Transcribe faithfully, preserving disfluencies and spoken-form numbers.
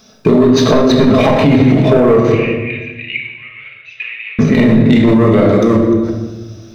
The Wisconsin Hockey Hall of Fame in Eagle River.